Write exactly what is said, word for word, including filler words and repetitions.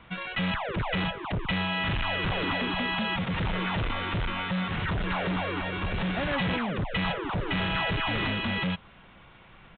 Energy.